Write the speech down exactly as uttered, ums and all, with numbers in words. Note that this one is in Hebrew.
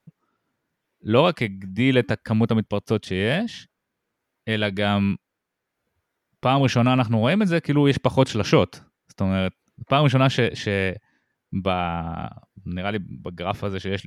לא רק הגדיל את הכמות המתפרצות שיש, אלא גם פעם ראשונה אנחנו רואים את זה, כאילו יש פחות שלשות. זאת אומרת, פעם ראשונה ש... ש... ב... נראה לי בגרף הזה שיש